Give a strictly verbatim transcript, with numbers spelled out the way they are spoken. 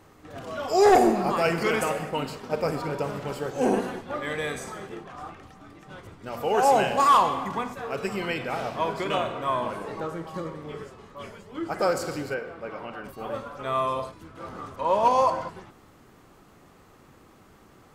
Oh my I thought he was goodness. gonna donkey punch. I thought he was gonna donkey punch right there. There it is. Now forward oh, smash. Oh wow! He went. I think he may die. Oh good. No. no, it doesn't kill anymore. I thought it's because he was at like one hundred forty. No. Oh.